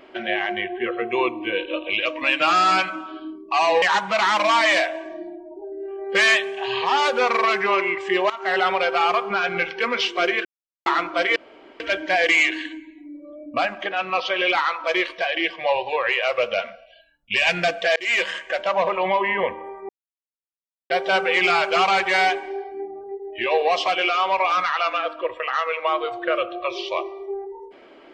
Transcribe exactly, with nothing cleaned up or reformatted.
يعني في حدود الاطمئنان او يعبر عن رايه. فهذا الرجل في واقع الامر اذا اردنا ان نلتمس طريق عن طريق التاريخ ما يمكن ان نصل الى عن طريق تاريخ موضوعي ابدا، لان التاريخ كتبه الامويون، كتب الى درجه وصل الامر. انا على ما اذكر في العام الماضي ذكرت قصه